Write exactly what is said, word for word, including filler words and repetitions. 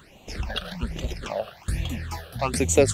unsuccessful.